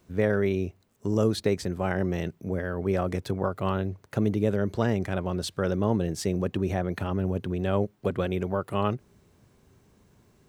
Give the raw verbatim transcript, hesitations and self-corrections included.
very low stakes environment where we all get to work on coming together and playing kind of on the spur of the moment and seeing what do we have in common, what do we know, what do I need to work on.